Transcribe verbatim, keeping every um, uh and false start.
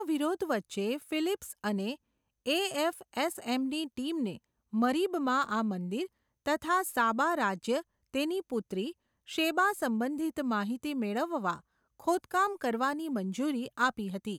વિરોધ વચ્ચે ફિલિપ્સ અને એએફએસએમની ટીમને મરીબમાં આ મંદિર તથા સાબા રાજ્ય તેની પુત્રી શેબા સંબંધિત માહિતી મેળવવા ખોદકામ કરવાની મંજૂરી આપી હતી.